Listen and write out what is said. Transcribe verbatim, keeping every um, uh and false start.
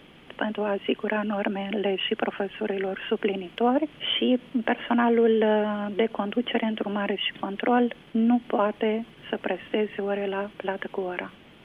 pentru a asigura normele și profesorilor suplinitori și personalul de conducere, îndrumare și control nu poate să presteze ore la plată cu ora.